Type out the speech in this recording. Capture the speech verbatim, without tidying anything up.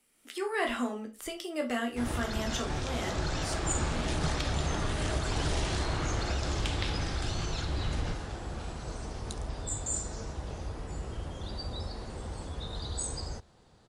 If you're at home thinking about your financial plan,